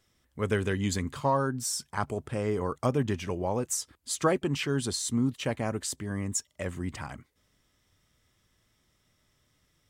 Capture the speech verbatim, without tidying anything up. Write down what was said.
Whether they're using cards, Apple Pay, or other digital wallets, Stripe ensures a smooth checkout experience every time.